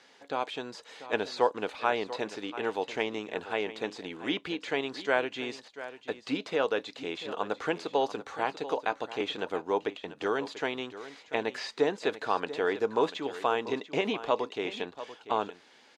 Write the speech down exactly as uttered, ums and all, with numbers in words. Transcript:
options, an assortment of high-intensity interval training and high-intensity repeat training strategies, a detailed education on the principles and practical application of aerobic endurance training, and extensive commentary, the most you will find in any publication on